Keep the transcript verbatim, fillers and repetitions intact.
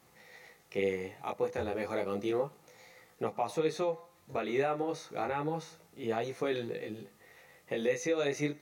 que apuesta en la mejora continua. Nos pasó eso, validamos, ganamos, y ahí fue el, el, el deseo de decir,